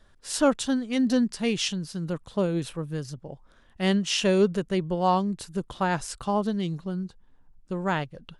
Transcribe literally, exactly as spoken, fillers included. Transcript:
Certain indentations in their clothes were visible, and showed that they belonged to the class called in England the ragged.